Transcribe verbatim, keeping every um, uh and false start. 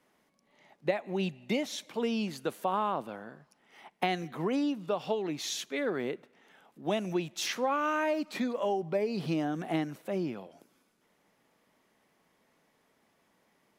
that we displease the Father and grieve the Holy Spirit when we try to obey Him and fail.